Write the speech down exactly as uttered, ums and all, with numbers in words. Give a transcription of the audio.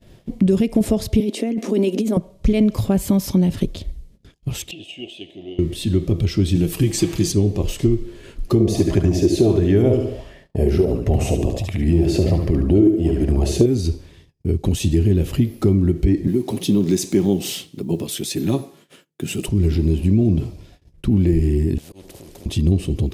de réconfort spirituel pour une église en pleine croissance en Afrique? Alors, ce qui est sûr, c'est que le, si le pape a choisi l'Afrique, c'est précisément parce que, comme ses prédécesseurs d'ailleurs, je pense en particulier à Saint Jean-Paul deux et à Benoît seize, euh, considérer l'Afrique comme le, pays, le continent de l'espérance. D'abord parce que c'est là que se trouve la jeunesse du monde. Tous les autres continents sont en